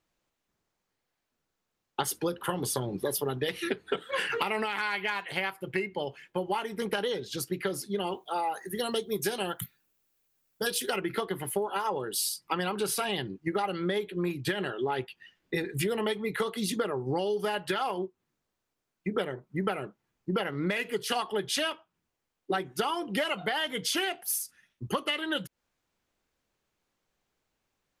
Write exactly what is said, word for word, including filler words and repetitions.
I split chromosomes. That's what I did. I don't know how I got half the people, but why do you think that is? Just because, you know, uh, if you're going to make me dinner, bitch, you got to be cooking for four hours. I mean, I'm just saying, you got to make me dinner. Like, if you're going to make me cookies, you better roll that dough. You better, you better, you better make a chocolate chip. Like, don't get a bag of chips and put that in the